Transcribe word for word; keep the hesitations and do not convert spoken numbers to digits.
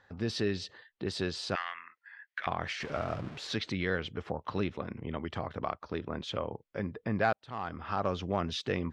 This is this is some gosh, um, sixty years before Cleveland. You know, we talked about Cleveland. So, and in that time, how does one stay